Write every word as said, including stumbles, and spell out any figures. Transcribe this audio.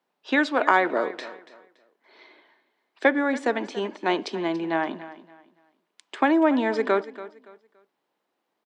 Here's what I wrote. February seventeenth, nineteen ninety-nine. twenty-one years ago...